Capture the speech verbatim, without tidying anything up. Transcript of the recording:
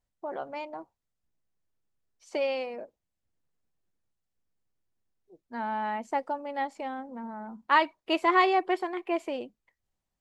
por lo menos. Sí, no, esa combinación, no. Ah, quizás haya personas que sí.